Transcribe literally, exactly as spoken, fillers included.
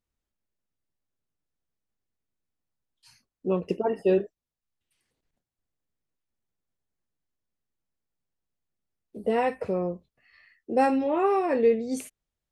Donc, t'es pas le seul. D'accord. Bah moi, le lycée.